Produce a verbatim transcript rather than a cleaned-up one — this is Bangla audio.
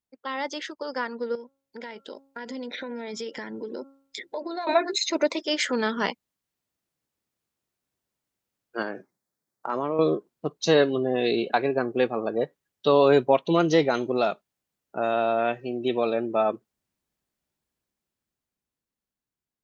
তারা যে সকল গানগুলো গাইতো, আধুনিক সময়ের যে গানগুলো, ওগুলো আমার হচ্ছে ছোট থেকেই শোনা হয়। হ্যাঁ, আমারও হচ্ছে মানে এই আগের গানগুলোই ভালো লাগে। তো এই বর্তমান যে গানগুলা আহ হিন্দি বলেন বা